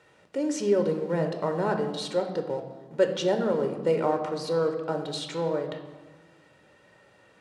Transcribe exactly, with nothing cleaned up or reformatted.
Things yielding rent are not indestructible, but generally they are preserved undestroyed.